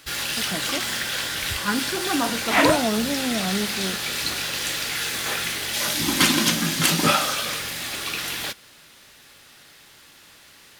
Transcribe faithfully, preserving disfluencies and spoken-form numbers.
다시? 반쪽만 맞았다. 그냥 원숭이 아니지.